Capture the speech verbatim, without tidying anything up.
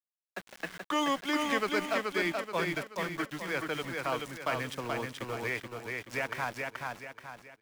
Google, please give us an update on the producer Salome Cloud's financial woes today.